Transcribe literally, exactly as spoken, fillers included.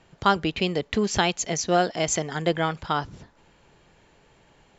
park between the two sites as well as an underground path.